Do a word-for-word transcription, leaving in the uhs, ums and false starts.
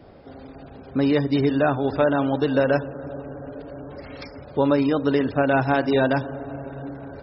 من يهده الله فلا مضل له ومن يضلل فلا هادي له